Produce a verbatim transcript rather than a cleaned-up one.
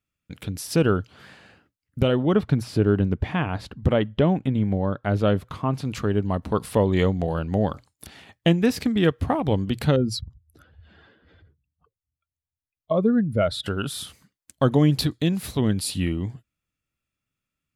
consider that I would have considered in the past, but I don't anymore as I've concentrated my portfolio more and more. And this can be a problem because other investors are going to influence you